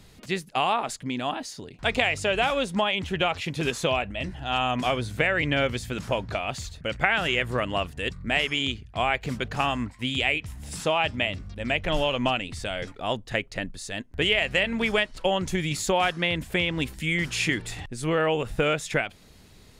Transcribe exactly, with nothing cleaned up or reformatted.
Just ask me nicely. Okay, so that was my introduction to the Sidemen. Um, I was very nervous for the podcast, but apparently everyone loved it. Maybe I can become the eighth Sidemen. They're making a lot of money, so I'll take ten percent. But yeah, then we went on to the Sidemen Family Feud shoot. This is where all the thirst traps